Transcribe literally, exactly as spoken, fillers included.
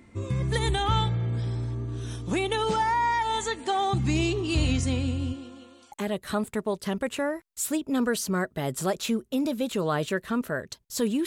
We knew it wasn't gonna be easy. At a comfortable temperature, Sleep Number smart beds let you individualize your comfort, so you